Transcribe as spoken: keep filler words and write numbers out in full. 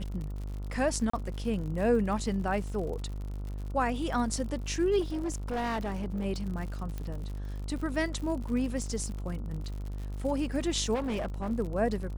written, Curse not the king, no, not in thy thought. Why, he answered that truly he was glad I had made him my confidant, to prevent more grievous disappointment, for he could assure me upon the word of a